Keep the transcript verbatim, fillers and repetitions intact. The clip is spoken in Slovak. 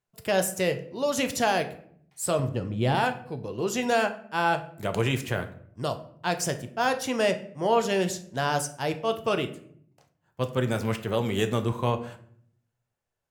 podcaste Luživčák. Som v ňom ja, Kubo Lužina a Gabo Živčák. No, ak sa ti páčime, môžeš nás aj podporiť. Podporiť nás môžete veľmi jednoducho